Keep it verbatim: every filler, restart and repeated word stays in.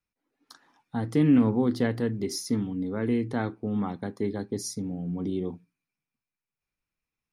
Ate nno oba okyatadde essimu ne baleeta akuuma akateekako essimu omuliro.